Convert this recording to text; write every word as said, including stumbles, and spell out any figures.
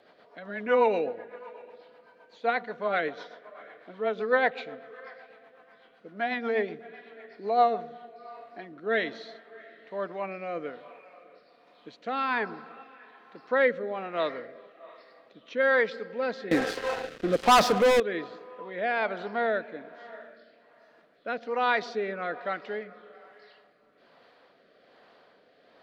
and renewal, sacrifice, and resurrection, but mainly love and grace toward one another. It's time to pray for one another, to cherish the blessings and the possibilities that we have as Americans. That's what I see in our country.